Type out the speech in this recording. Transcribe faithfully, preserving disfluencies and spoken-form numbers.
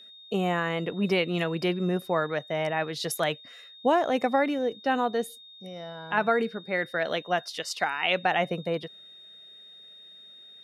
And we did, you know, we did move forward with it. I was just like, what? Like, I've already like, done all this. Yeah. I've already prepared for it. Like, let's just try. But I think they just